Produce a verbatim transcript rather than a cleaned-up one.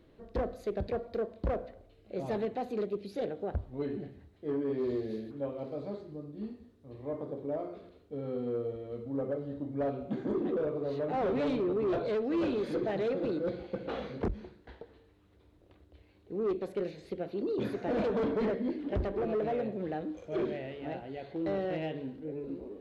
Trop, c'est pas trop, trop, trop. Et ah. Ça ne veut pas s'il est difficile, quoi. Oui. Et dans la passage, ils m'ont dit, rapatapla, euh, boulabang yikumblan. Ah oui, oui, et oui, c'est pareil, oui. Oui, parce que c'est pas fini, c'est pareil. Ratapla, boulabang yikumblan. Il y a